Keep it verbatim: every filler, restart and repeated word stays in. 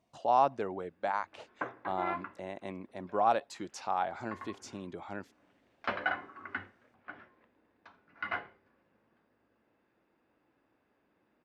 clawed their way back um, and, and, and brought it to a tie, one hundred fifteen to one hundred.